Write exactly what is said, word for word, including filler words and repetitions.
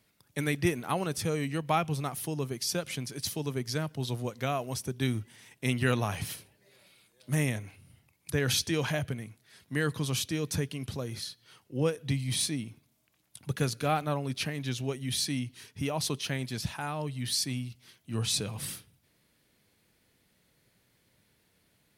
And they didn't. I want to tell you, your Bible's not full of exceptions. It's full of examples of what God wants to do in your life. Man, they are still happening. Miracles are still taking place. What do you see? Because God not only changes what you see, he also changes how you see yourself.